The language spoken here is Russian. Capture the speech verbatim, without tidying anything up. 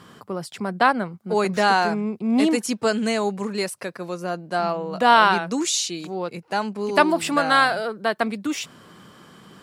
была с чемоданом. Ой, да. Мим... Это типа нео-бурлеск, как его задал да. ведущий. Вот. И там был... И там, в общем, да. она... Да, там ведущий...